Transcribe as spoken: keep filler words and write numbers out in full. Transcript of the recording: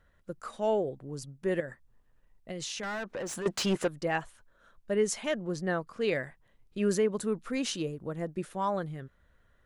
The cold was bitter, as sharp as the teeth of death, but his head was now clear. He was able to appreciate what had befallen him.